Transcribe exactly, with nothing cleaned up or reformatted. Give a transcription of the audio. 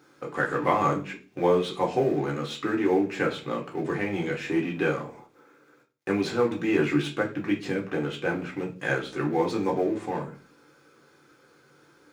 A Cracker Lodge was a hole in a sturdy old chestnut overhanging a shady dell, and was held to be as respectably kept an establishment as there was in the whole farm.